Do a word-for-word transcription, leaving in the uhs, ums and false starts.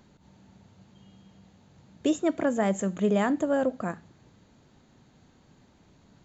песня про зайцев бриллиантовая рука